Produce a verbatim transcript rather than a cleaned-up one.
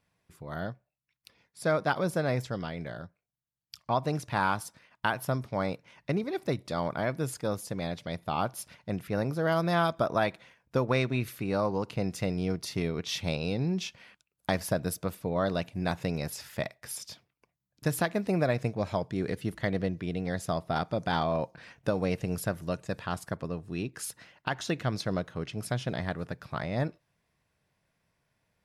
before. So that was a nice reminder. All things pass at some point, and even if they don't, I have the skills to manage my thoughts and feelings around that, but like the way we feel will continue to change. I've said this before, like nothing is fixed. The second thing that I think will help you if you've kind of been beating yourself up about the way things have looked the past couple of weeks actually comes from a coaching session I had with a client.